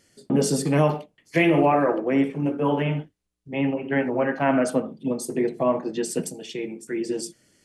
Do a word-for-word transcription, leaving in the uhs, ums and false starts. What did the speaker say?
And this is gonna help drain the water away from the building, mainly during the wintertime. That's when, when it's the biggest problem, because it just sits in the shade and freezes.